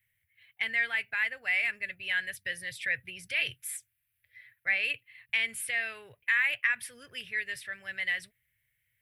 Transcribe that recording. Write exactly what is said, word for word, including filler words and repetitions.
And they're like, by the way, I'm going to be on this business trip, these dates. Right. And so I absolutely hear this from women as